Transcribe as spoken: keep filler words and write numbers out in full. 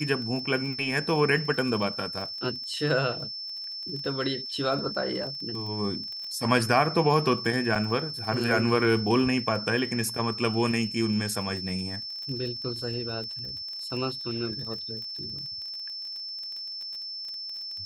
कि जब भूख लगनी है तो वो रेड बटन दबाता था। अच्छा, ये तो बड़ी अच्छी बात बताई आपने। तो समझदार तो बहुत होते हैं जानवर, हर हम्म। जानवर बोल नहीं पाता है, लेकिन इसका मतलब वो नहीं कि उनमें समझ नहीं है। बिल्कुल सही बात है, समझ तो उनमें बहुत रहती है।